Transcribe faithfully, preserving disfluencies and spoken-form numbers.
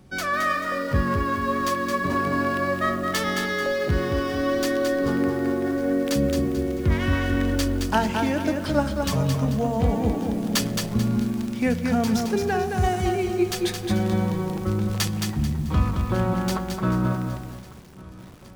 I hear the clock on the wall. Here comes the night.